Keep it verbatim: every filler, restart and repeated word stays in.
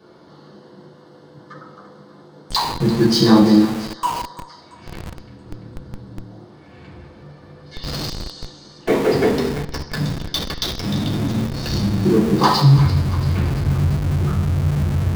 Le petit Ardennais. Il est parti.